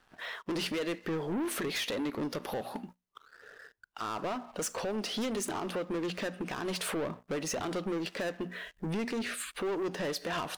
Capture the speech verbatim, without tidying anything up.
und ich werde beruflich ständig unterbrochen. Aber das kommt hier in diesen Antwortmöglichkeiten gar nicht vor, weil diese Antwortmöglichkeiten wirklich vorurteilsbehaftet